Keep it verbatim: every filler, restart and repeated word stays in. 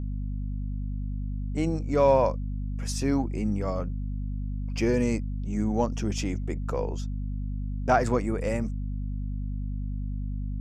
In your pursuit, in your journey, you want to achieve big goals. That is what you aim for.